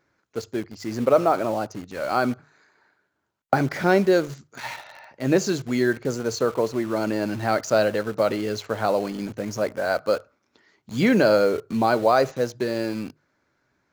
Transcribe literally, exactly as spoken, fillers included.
the spooky season. But I'm not going to lie to you, Joe. I'm, I'm kind of, and this is weird because of the circles we run in and how excited everybody is for Halloween and things like that. But, you know, my wife has been